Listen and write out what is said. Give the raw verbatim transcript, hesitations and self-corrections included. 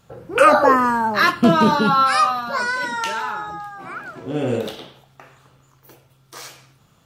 Apple. Apple. Good job. Yeah.